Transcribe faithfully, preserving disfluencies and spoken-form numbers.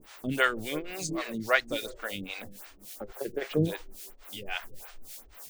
Under wounds on the right side of the screen. Yeah.